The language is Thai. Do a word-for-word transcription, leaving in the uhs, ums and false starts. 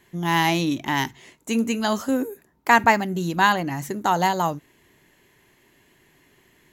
ไงอ่ะจริงๆแล้วคือการไปมันดีมากเลยนะซึ่งตอนแรกเรา